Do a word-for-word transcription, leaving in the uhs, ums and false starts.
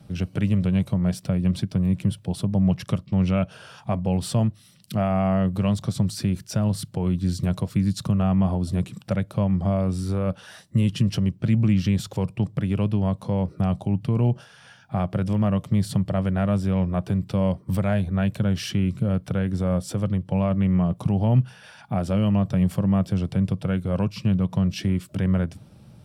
Takže prídem do nejakého mesta, idem si to nejakým spôsobom odškrtnúť, že a bol som. A Grónsko som si chcel spojiť s nejakou fyzickou námahou, s nejakým trekom, s niečím, čo mi priblíži skôr tú prírodu ako na kultúru. A pred dvoma rokmi som práve narazil na tento vraj najkrajší trek za Severným polárnym kruhom a zaujímavá tá informácia, že tento trek ročne dokončí v priemere